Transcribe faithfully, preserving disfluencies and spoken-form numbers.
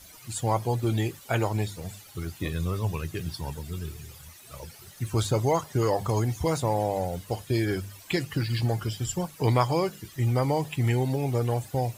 Ils sont abandonnés à leur naissance. Oui, parce qu'il y a une raison pour laquelle ils sont abandonnés. Alors, il faut savoir que, encore une fois, sans porter quelque jugement que ce soit, au Maroc, une maman qui met au monde un enfant